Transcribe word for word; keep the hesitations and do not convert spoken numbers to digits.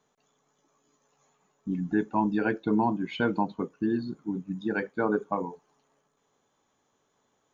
Il dépend directement du chef d'entreprise ou du directeur des travaux.